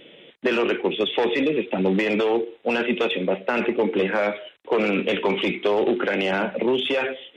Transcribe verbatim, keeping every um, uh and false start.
de los recursos fósiles. Estamos viendo una situación bastante compleja con el conflicto Ucrania-Rusia